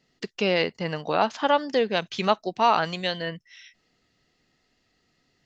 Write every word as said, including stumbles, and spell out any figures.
어떻게 되는 거야? 사람들 그냥 비 맞고 봐? 아니면은